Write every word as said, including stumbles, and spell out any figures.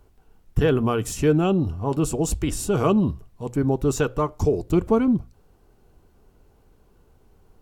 Telemarkskjønnen hadde så spisse hønn at vi måtte sette kåter på dem.